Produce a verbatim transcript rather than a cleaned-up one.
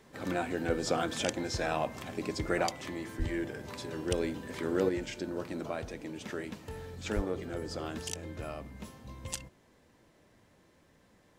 Coming out here to Novozymes, checking this out, I think it's a great opportunity for you to, to really, if you're really interested in working in the biotech industry, certainly look at Novozymes and um,